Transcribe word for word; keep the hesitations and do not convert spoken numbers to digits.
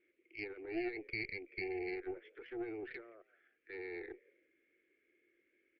y en la medida en que, en que la situación denunciada eh,